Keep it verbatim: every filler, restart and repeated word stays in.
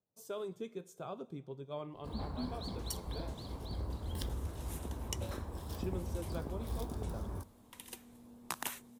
selling tickets to other people to go on, on, on my bus. That's not fair. Shimon says back, what are you talking about?